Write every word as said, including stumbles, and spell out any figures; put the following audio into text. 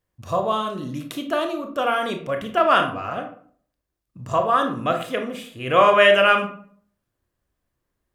भवान् लिखितानि उत्तराणि पठितवान् वा? भवान् मह्यं शिरोवेदनम्।